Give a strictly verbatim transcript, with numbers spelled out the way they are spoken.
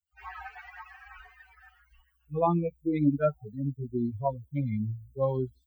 Along with being inducted into the Hall of Fame goes